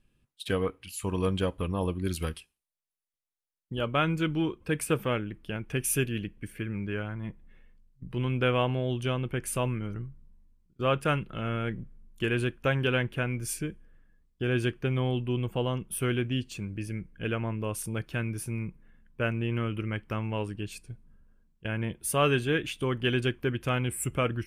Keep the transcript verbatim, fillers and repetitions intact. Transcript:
Ceva soruların cevaplarını alabiliriz belki. Ya bence bu tek seferlik yani tek serilik bir filmdi yani. Bunun devamı olacağını pek sanmıyorum. Zaten e, gelecekten gelen kendisi gelecekte ne olduğunu falan söylediği için bizim eleman da aslında kendisinin benliğini öldürmekten vazgeçti. Yani sadece işte o gelecekte bir tane süper güç